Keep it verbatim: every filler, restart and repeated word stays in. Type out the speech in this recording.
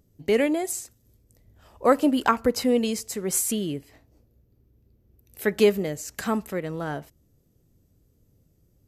bitterness, or it can be opportunities to receive forgiveness, comfort, and love.